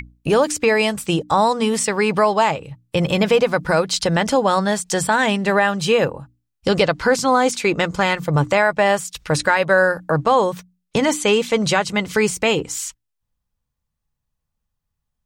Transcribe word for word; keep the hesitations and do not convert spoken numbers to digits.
You'll experience the all-new Cerebral Way, an innovative approach to mental wellness designed around you. You'll get a personalized treatment plan from a therapist, prescriber, or both in a safe and judgment-free space.